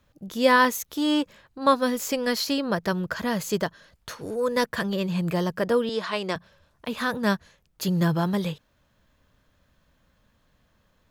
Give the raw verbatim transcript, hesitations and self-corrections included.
ꯒ꯭ꯌꯥꯁꯀꯤ ꯃꯃꯜꯁꯤꯡ ꯑꯁꯤ ꯃꯇꯝ ꯈꯔ ꯑꯁꯤꯗ ꯊꯨꯅ ꯈꯪꯍꯦꯟ ꯍꯦꯟꯒꯠꯂꯛꯀꯗꯧꯔꯤ ꯍꯥꯏꯅ ꯑꯩꯍꯥꯛꯅ ꯆꯤꯡꯅꯕ ꯑꯃ ꯂꯩ ꯫